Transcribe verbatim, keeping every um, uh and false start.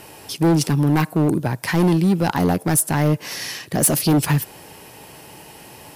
Ich will nicht nach Monaco, über keine Liebe, I like my style. Da ist auf jeden Fall